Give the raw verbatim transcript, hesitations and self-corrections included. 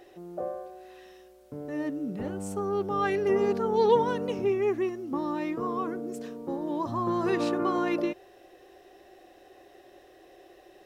Then nestle my little one here in my arms. Oh, hush, my dear.